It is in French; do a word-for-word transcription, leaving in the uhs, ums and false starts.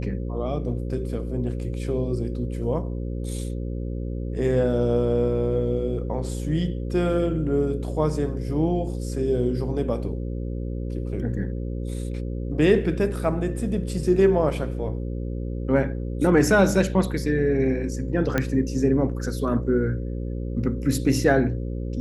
Ok. Voilà, donc peut-être faire venir quelque chose et tout, tu vois. Et euh, ensuite, le troisième jour, c'est euh, journée bateau qui est prévu. Ok. Mais peut-être ramener, tu sais, des petits éléments à chaque fois. Ouais. Non, mais ça, ça, je pense que c'est c'est bien de rajouter des petits éléments pour que ça soit un peu, un peu plus spécial.